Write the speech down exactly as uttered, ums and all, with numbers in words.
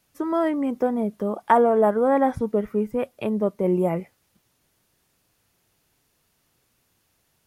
Es un movimiento neto a lo largo de la superficie endotelial.